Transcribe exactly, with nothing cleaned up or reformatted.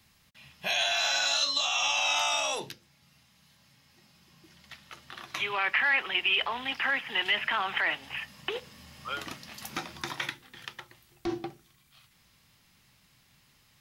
Hello! You are currently the only person in this conference. Hello?